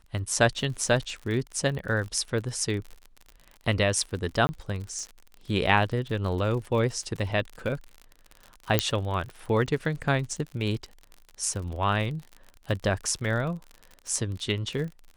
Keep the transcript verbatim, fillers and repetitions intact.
and such and such roots and herbs for the soup. And as for the dumplings, he added in a low voice to the head cook, I shall want four different kinds of meat, some wine, a duck's marrow, some ginger,